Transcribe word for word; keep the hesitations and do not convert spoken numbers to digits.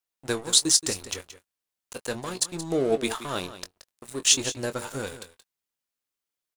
there was this danger that there might be more behind of which she had never heard.